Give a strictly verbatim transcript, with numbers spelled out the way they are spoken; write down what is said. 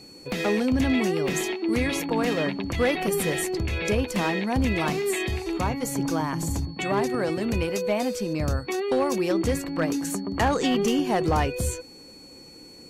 aluminum wheels, rear spoiler, brake assist, daytime running lights, privacy glass, driver illuminated vanity mirror, four-wheel disc brakes, L E D headlights.